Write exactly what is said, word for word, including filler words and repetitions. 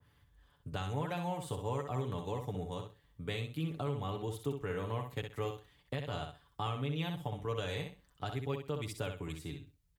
ডাঙৰ ডাঙৰ চহৰ আৰু নগৰসমূহত বেংকিং আৰু মালবস্তু প্ৰেৰণৰ ক্ষেত্ৰত এটা আৰ্মেনিয়ান সম্প্ৰদায়ে আধিপত্য বিস্তাৰ কৰিছিল।